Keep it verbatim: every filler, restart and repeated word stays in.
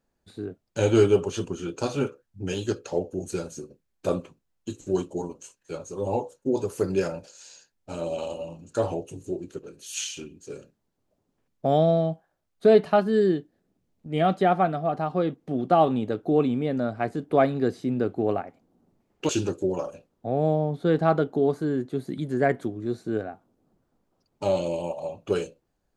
是。哎，对对，不是不是，它是每一个陶锅这样子单独一锅一锅的煮这样子，然后锅的分量呃刚好足够一个人吃这样。哦，所以它是你要加饭的话，它会补到你的锅里面呢，还是端一个新的锅来？新的锅来。哦，所以它的锅是就是一直在煮就是了啦。呃，对，